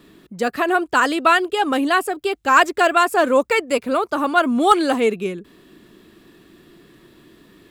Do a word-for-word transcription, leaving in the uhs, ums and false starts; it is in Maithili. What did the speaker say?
जखन हम तालिबानकेँ महिलासभकेँ काज करबासँ रोकैत देखलहुँ तँ हमर मोन लहरि गेल।